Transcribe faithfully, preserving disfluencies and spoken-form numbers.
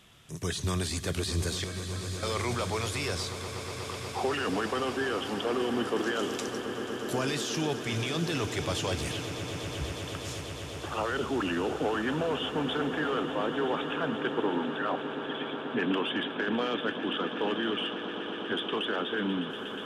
Pues no necesita presentación. Rubla, buenos días. Julio, muy buenos días. Un saludo muy cordial. ¿Cuál es su opinión de lo que pasó ayer? A ver, Julio, oímos un sentido del fallo bastante prolongado. En los sistemas acusatorios esto se hace en